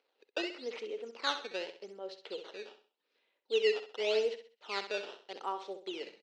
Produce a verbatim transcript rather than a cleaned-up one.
Intimacy is impossible in most cases with his grave, pompous, and awful beard.